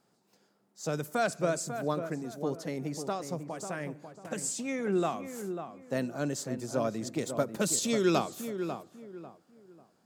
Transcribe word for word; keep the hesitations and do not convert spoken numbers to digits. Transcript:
So the first verse of First Corinthians fourteen, he starts off by saying, pursue love, then earnestly desire these gifts. But pursue love.